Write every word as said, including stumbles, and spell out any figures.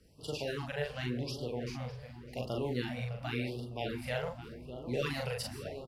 Muchos podemos creer la industria como son Cataluña y el país valenciano lo hayan rechazado.